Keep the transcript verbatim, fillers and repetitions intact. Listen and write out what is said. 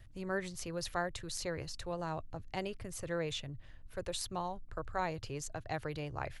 The emergency was far too serious to allow of any consideration for the small proprieties of everyday life.